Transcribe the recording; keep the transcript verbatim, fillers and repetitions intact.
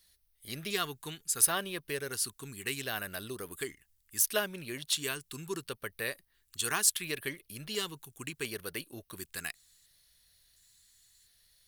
இந்தியாவுக்கும் சசானியப் பேரரசுக்கும் இடையிலான நல்லுறவுகள் இஸ்லாமின் எழுச்சியால் துன்புறுத்தப்பட்ட ஜொராஸ்ட்ரியர்கள் இந்தியாவுக்கு குடிபெயர்வதை ஊக்குவித்தன.